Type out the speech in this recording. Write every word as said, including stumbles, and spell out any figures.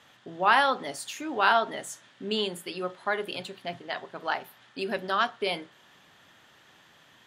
Wildness, true wildness, means that you are part of the interconnected network of life. You have not been